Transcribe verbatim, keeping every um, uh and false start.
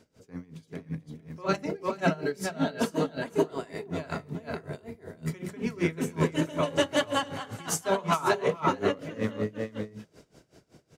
Sammy just being an Amy. Well, I think we kind of understand. I can relate. Yeah, yeah. Could, could he leave his leave his cult? He's so hot. Amy, Amy.